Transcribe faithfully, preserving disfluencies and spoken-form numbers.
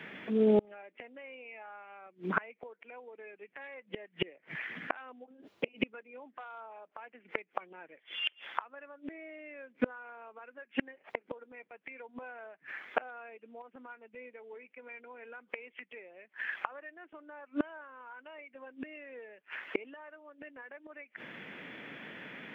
சென்னை ஹைகோர்ட்ல ஒரு retired judge முன் நீதிபதியும் participate பண்ணாரு. அவர் வந்து வரதட்சணை கொடுமையை பத்தி ரொம்ப இது மோசமானது, இதை ஒழிக்க வேணும் எல்லாம் பேசிட்டு அவர் என்ன சொன்னார்னா, ஆனா இது வந்து எல்லாரும் வந்து நடைமுறை